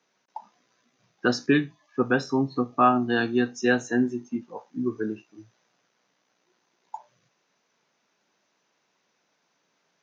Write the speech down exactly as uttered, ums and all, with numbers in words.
Das Bildverbesserungsverfahren reagiert sehr sensitiv auf Überbelichtung.